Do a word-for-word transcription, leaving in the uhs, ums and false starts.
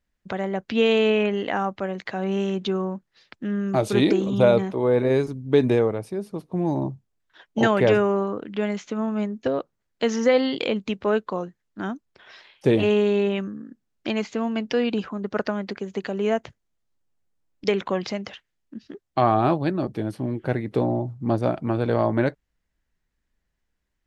para la piel, ah, para el cabello, mm, ¿Ah, sí? O sea, proteína. tú eres vendedora, ¿sí? Eso es como... ¿O No, qué haces? yo, yo en este momento, ese es el, el tipo de call, ¿no? Sí. Em, en este momento dirijo un departamento que es de calidad del call center. Ujú. Ah, bueno, tienes un carguito más, a- más elevado. Mira,